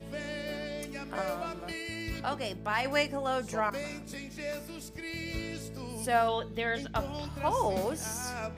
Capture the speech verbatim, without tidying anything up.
Um, okay, Byway Hello Drama. So there's a post